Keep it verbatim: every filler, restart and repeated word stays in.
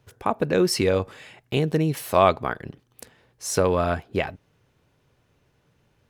Papadosio, Anthony Thogmartin. So, uh, yeah.